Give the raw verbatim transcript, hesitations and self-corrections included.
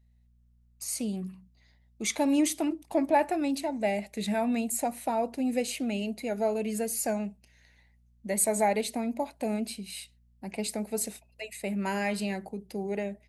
Sim. Os caminhos estão completamente abertos, realmente só falta o investimento e a valorização dessas áreas tão importantes. A questão que você falou da enfermagem, a cultura.